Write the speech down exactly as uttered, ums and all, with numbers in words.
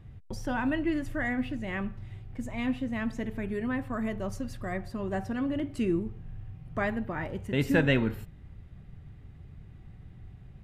So I'm going to do this for I Am Shazam, because I Am Shazam said if I do it in my forehead, they'll subscribe. So that's what I'm going to do. By the by, it's a They two said they would...